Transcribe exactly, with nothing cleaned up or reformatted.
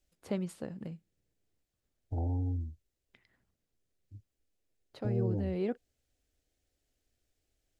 재밌어요. 네. 어, 저희 오, 오늘 이렇게